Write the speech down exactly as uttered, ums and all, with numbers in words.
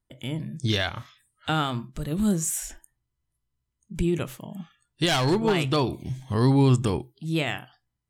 in. Yeah. Um, but it was beautiful. Yeah, Aruba like, was dope. Aruba was dope. Yeah.